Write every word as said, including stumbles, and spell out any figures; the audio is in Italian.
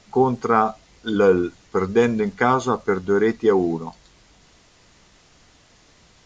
contro l'Hull, perdendo in casa per due reti a uno.